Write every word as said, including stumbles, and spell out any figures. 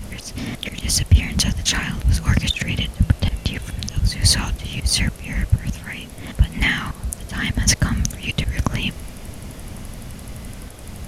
Your disappearance of the child was orchestrated to protect you from those who sought to usurp your birthright, but now the time has come for you to reclaim